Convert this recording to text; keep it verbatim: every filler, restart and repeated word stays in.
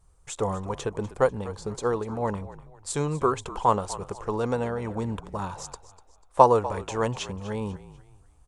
The storm, which had been threatening since early morning, soon burst upon us with a preliminary wind blast, followed by drenching rain.